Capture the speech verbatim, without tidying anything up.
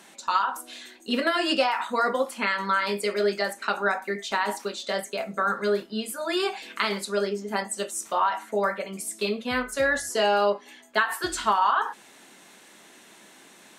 tops. Even though you get horrible tan lines, it really does cover up your chest, which does get burnt really easily, and it's really a sensitive spot for getting skin cancer. So that's the top.